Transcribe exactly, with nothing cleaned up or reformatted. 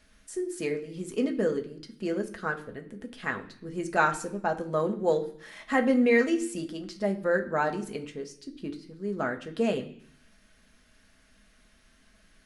Sincerely, his inability to feel as confident that the Count, with his gossip about the lone wolf, had been merely seeking to divert Roddy's interest to putatively larger game.